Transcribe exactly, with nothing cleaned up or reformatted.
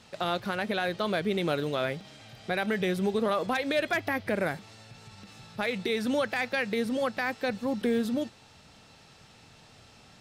आ, खाना खिला देता हूँ, मैं भी नहीं मर दूंगा भाई। मैंने अपने डेज़मो को थोड़ा, भाई मेरे पे अटैक कर रहा है भाई। डेज़मो अटैक कर, डेज़मो अटैक कर ब्रो, डेज़मो